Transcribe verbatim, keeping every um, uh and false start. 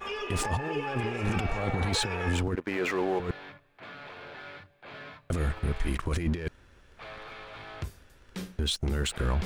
if the whole revenue of the department he serves were to be his reward, never repeat what he did. This the nurse girl.